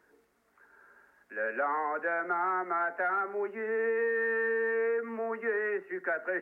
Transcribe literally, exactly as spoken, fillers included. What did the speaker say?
Le lendemain matin mouillé, mouillé sur quatre